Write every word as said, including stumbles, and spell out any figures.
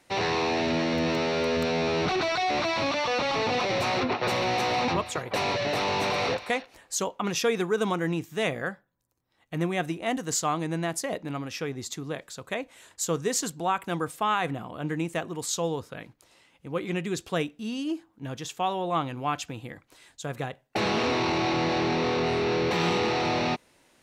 Whoops, sorry. Okay, so I'm going to show you the rhythm underneath there, and then we have the end of the song, and then that's it. And then I'm going to show you these two licks, okay? So this is block number five now, underneath that little solo thing. And what you're going to do is play E. Now just follow along and watch me here. So I've got